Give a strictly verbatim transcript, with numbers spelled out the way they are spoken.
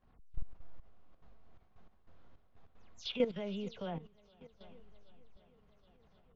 Че зависла?